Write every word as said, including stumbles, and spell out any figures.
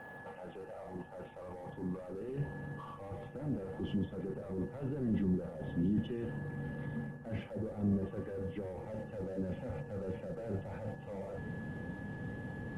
حضرت ابوالفضل صلوات الله علیه خواستن در خصوص حضرت ابوالفضل این جمله هست، میگه که اشهد انک قد جاهدت و نصحت و صبرت حتی